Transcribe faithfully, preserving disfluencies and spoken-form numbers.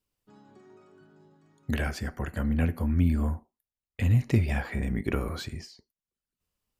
Gracias por caminar conmigo en este viaje de microdosis.